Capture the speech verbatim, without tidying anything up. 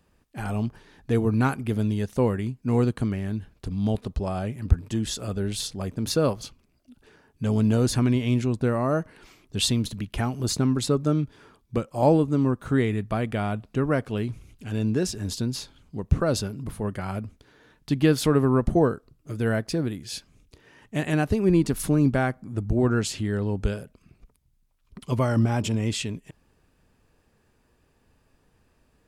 Adam, they were not given the authority nor the command to multiply and produce others like themselves. No one knows how many angels there are. There seems to be countless numbers of them, but all of them were created by God directly, and in this instance were present before God to give sort of a report of their activities. And, and I think we need to fling back the borders here a little bit of our imagination.